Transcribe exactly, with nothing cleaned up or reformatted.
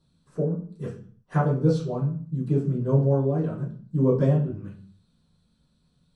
For if having this one, you give me no more light on it, you abandon me.